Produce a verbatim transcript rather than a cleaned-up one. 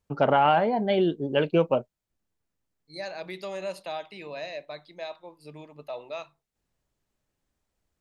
कर रहा है या नहीं लड़कियों पर? यार अभी तो मेरा स्टार्ट ही हुआ है, बाकी मैं आपको जरूर बताऊंगा।